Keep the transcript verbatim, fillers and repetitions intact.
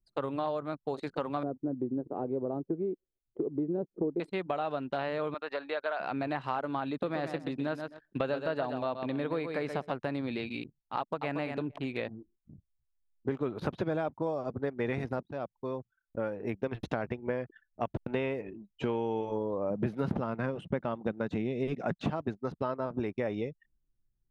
करूंगा और मैं कोशिश करूंगा मैं अपना बिजनेस आगे बढ़ाऊं, क्योंकि बिजनेस छोटे से बड़ा बनता है और मतलब जल्दी अगर मैंने हार मान ली तो मैं ऐसे बिजनेस बदलता जाऊंगा अपने, मेरे को एक कई सफलता नहीं मिलेगी। आपका कहना एकदम ठीक है। बिल्कुल, सबसे पहले आपको अपने, मेरे हिसाब से आपको अ, एकदम स्टार्टिंग में अपने जो बिजनेस प्लान है उस पर काम करना चाहिए। एक अच्छा बिजनेस प्लान आप लेके आइए